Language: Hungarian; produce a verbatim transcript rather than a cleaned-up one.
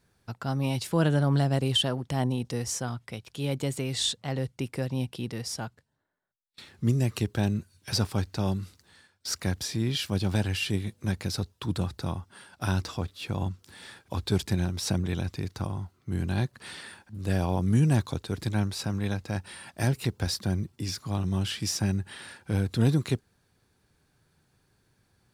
ami egy forradalom leverése utáni időszak, egy kiegyezés előtti környéki időszak. Mindenképpen ez a fajta szkepszis, vagy a vereségnek ez a tudata áthatja a történelem szemléletét a műnek, de a műnek a történelem szemlélete elképesztően izgalmas, hiszen uh, tulajdonképpen